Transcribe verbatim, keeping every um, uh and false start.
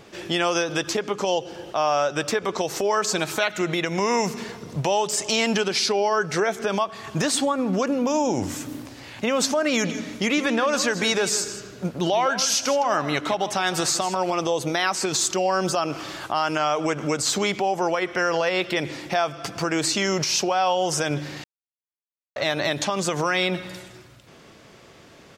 You know, the, the typical uh, the typical force and effect would be to move boats into the shore, drift them up. This one wouldn't move. You know, it's funny, you'd, you'd even notice there'd be this large storm. You know, a couple times a summer, one of those massive storms on on uh, would would sweep over White Bear Lake and have produce huge swells and and and tons of rain.